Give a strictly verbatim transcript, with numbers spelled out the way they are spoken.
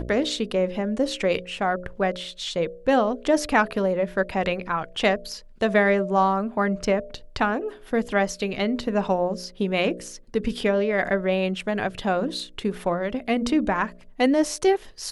First, she gave him the straight, sharp, wedge-shaped bill, just calculated for cutting out chips, the very long, horn-tipped tongue for thrusting into the holes he makes, the peculiar arrangement of toes, two forward and two back, and the stiff,